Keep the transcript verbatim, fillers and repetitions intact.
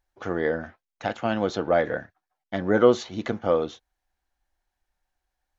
career, Tatwine was a writer, and riddles he composed.